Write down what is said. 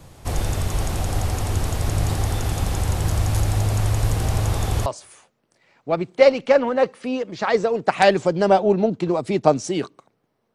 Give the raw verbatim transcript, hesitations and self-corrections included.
وبالتالي كان هناك في، مش عايز اقول تحالف، انما اقول ممكن يبقى في تنسيق